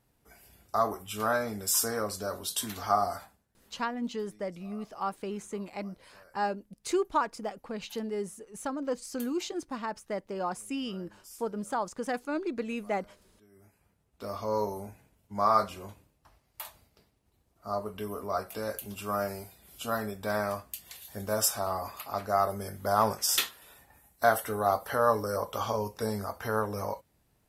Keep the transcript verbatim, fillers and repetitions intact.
I would drain the cells that was too high. Challenges that youth are facing, and um, two part to that question, there's some of the solutions perhaps that they are seeing for themselves, because I firmly believe that the whole module, I would do it like that and drain drain it down, and that's how I got them in balance. After I paralleled the whole thing, I paralleled